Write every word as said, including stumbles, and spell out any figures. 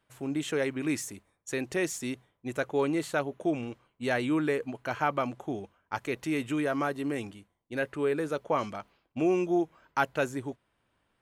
mafundisho ya Ibilisi. Sentensi, nitakuonyesha hukumu ya yule kahaba mkuu aketie juu ya maji mengi, inatueleza kwamba Mungu atazihukumu